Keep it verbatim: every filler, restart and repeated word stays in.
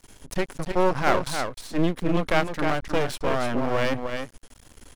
take the whole house, and you can look after my place while I am away.